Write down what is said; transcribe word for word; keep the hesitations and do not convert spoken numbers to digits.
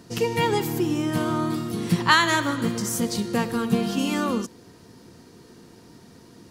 You can really feel I never meant to set you back on your heels.